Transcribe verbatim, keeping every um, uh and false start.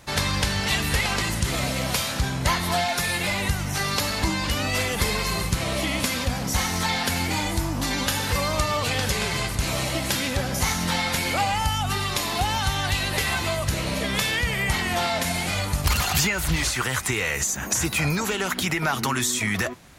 Bienvenue sur R T S. C'est une nouvelle heure qui démarre dans le sud